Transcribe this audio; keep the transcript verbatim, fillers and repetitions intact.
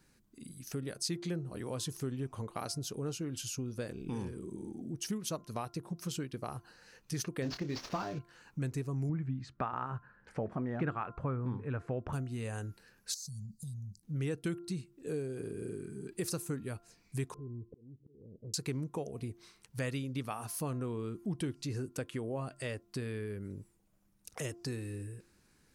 ifølge artiklen, og jo også ifølge kongressens undersøgelsesudvalg, mm. øh, utvivlsomt det var, det kupforsøg det var, det slog ganske lidt fejl, men det var muligvis bare forpremiere. Generalprøven mm. eller forpremieren, som en mere dygtig øh, efterfølger vil kunne, så gennemgår de, hvad det egentlig var for noget udygtighed, der gjorde, at, øh, at, øh,